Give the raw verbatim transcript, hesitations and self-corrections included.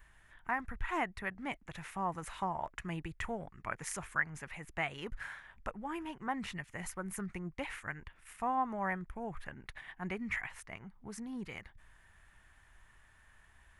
I am prepared to admit that a father's heart may be torn by the sufferings of his babe, but why make mention of this when something different, far more important and interesting, was needed?